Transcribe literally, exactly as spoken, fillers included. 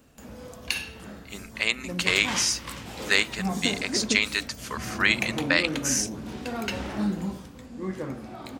In any case, they can be exchanged for free in banks.